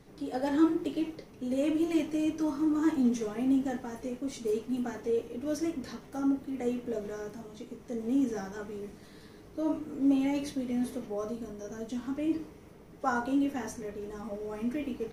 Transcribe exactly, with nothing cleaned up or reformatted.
कि अगर हम टिकट ले भी लेते तो हम वहाँ इंजॉय नहीं कर पाते, कुछ देख नहीं पाते। इट वाज लाइक धक्का मुक्की टाइप लग रहा था मुझे, इतनी ज़्यादा भीड़। तो मेरा एक्सपीरियंस तो बहुत ही गंदा था। जहाँ पे पार्किंग की फैसिलिटी ना हो, एंट्री टिकट